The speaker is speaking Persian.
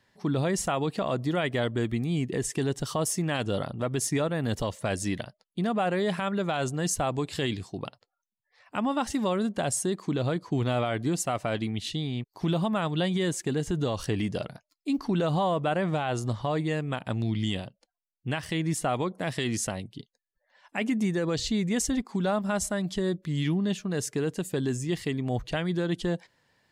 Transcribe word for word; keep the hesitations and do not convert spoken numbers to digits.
کوله‌های سبک عادی رو اگر ببینید اسکلت خاصی ندارن و بسیار انعطاف پذیرن. اینا برای حمل وزنای سبک خیلی خوبن. اما وقتی وارد دسته کوله‌های کوهنوردی و سفری میشیم، کوله‌ها معمولاً یه اسکلت داخلی دارن. این کوله‌ها برای وزن‌های معمولی هستند. نه خیلی سبک نه خیلی سنگین. اگه دیده باشید یه سری کوله هم هستن که بیرونشون اسکلت فلزی خیلی محکمی داره که